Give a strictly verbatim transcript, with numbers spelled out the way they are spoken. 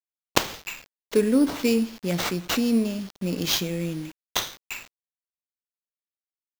Thuluthi ya sitini ni ishirini.